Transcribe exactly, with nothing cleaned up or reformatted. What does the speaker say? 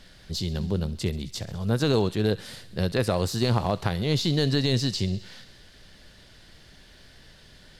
系能不能建立起来？那这个我觉得，呃，再找个时间好好谈，因为信任这件事情。